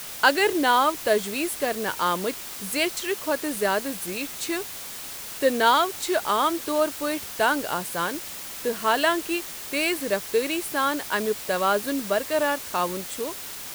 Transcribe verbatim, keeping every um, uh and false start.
اگر ناو تجویز کرنہٕ آمٕتۍ زیچھرٕ کھۄتہٕ زیادٕ زیٖٹھۍ چھِ، تہٕ ناو چھِ عام طور پٲٹھۍ تنگ آسان، تہٕ حالانٛکہِ تیز رفتٲری سان امیُک توازن برقرار تھاوُن چھُ۔